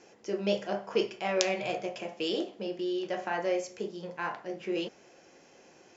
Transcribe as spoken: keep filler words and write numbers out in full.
to make a quick errand at the cafe maybe the father is picking up a drink